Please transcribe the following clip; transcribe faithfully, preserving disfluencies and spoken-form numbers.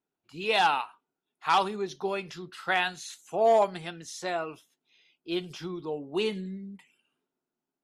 idea how he was going to transform himself into the wind.